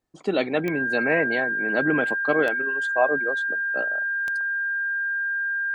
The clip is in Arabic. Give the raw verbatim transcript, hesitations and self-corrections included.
شفت الأجنبي من زمان يعني، من قبل ما يفكروا يعملوا نسخة عربي أصلا.